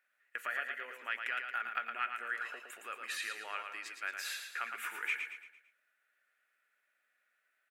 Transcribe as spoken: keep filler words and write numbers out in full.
If I had to go with my gut, I'm, I'm not very hopeful that we see a lot of these events come to fruition.